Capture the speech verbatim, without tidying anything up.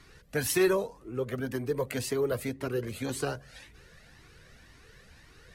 Tercero, lo que pretendemos que sea una fiesta religiosa